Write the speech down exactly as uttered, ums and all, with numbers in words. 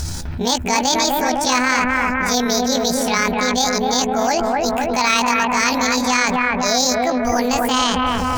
मैं कदे नहीं सोचा हा जे मेरी विश्रांति दे इन्ने कोल एक किराए दा मकान मिल जाग। ये एक बोनस है।